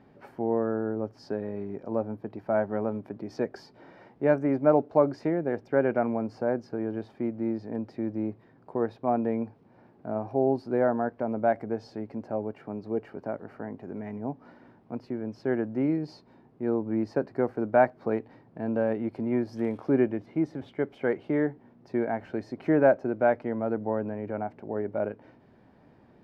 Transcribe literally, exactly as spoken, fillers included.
for, let's say, eleven fifty-five or eleven fifty-six. You have these metal plugs here. They're threaded on one side, so you'll just feed these into the corresponding uh, holes. They are marked on the back of this, so you can tell which one's which without referring to the manual. Once you've inserted these, you'll be set to go for the back plate, and uh, you can use the included adhesive strips right here to actually secure that to the back of your motherboard, and then you don't have to worry about it